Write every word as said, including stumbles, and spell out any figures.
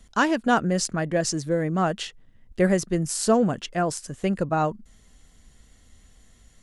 I have not missed my dresses very much. There has been so much else to think about.